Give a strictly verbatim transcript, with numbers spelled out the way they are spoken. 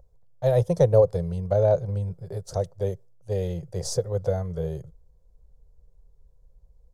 I, I think I know what they mean by that. I mean, it's like they they they sit with them. They